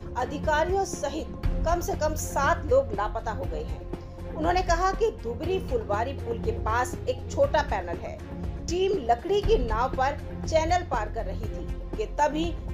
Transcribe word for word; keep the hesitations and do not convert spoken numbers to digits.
अधिकारियों सहित कम से कम सात लोग लापता हो गए हैं। उन्होंने कहा कि धुबरी फुलवारी पुल के पास एक छोटा पैनल है। टीम लकड़ी की नाव पर चैनल पार कर रही थी कि तभी